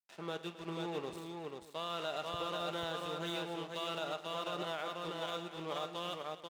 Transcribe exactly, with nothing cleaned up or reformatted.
أحمد بن يونس قال أخبرنا زهير قال أخبرنا عبد الله بن عطاء